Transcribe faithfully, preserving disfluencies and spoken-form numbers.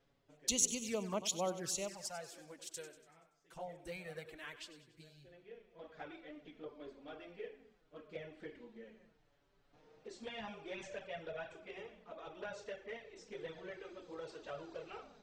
just gives you a much larger sample size from which to call data that can actually be. और खाली anti-clockwise घुमा देंगे और can fit हो गया है. इसमें हम गेन्स का कैन लगा चुके हैं. अब अगला स्टेप है इसके रेगुलेटर को थोड़ा सा चालू करना.